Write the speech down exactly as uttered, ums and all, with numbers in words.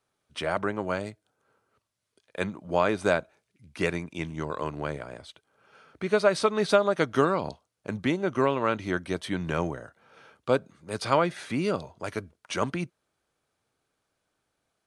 jabbering away. And why is that getting in your own way, I asked. Because I suddenly sound like a girl, and being a girl around here gets you nowhere. But it's how I feel, like a jumpy